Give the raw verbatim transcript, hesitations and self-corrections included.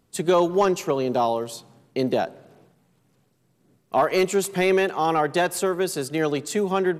to go one trillion dollars in debt. Our interest payment on our debt service is nearly two hundred